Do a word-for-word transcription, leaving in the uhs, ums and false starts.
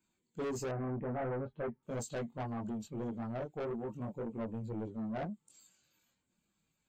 Place America அதை வந்து strike strike பண்ணணும் அப்படின்னு சொல்லியிருக்காங்க. கோடு போட்டு நான் கொடுக்கல அப்படின்னு சொல்லியிருக்காங்க.